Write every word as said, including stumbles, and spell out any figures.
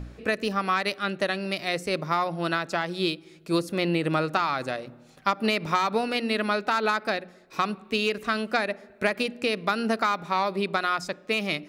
प्रति हमारे अंतरंग में ऐसे भाव होना चाहिए कि उसमें निर्मलता आ जाए। अपने भावों में निर्मलता लाकर हम तीर्थंकर प्रकृति के बंध का भाव भी बना सकते हैं